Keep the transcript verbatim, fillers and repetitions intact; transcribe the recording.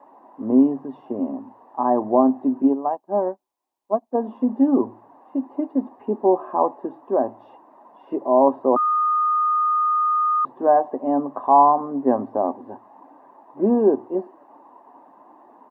Missus Shin, I want to be like her. What does she do? She teaches people how to stretch. She also stress and calm themselves. Good. It's